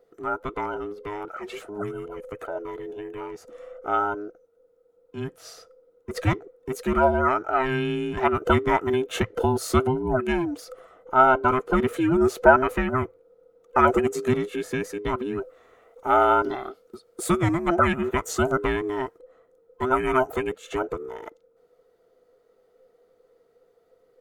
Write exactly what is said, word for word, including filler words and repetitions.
Not that Dialogue's bad, I just really like the combat in here, guys. Um, it's, it's good. It's good all around. I haven't played that many chick pull Civil War games, uh, but I've played a few, and this is probably my favorite. I don't think it's as good as G C W. Um, so then in number eight, we've got Silver Bayonet. And I don't think it's jumping that.